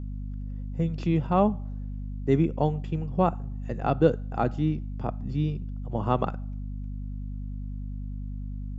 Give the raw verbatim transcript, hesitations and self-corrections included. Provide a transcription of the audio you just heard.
Heng Chee How David Ong Kim Huat and Abdul Aziz Pakkeer Mohamed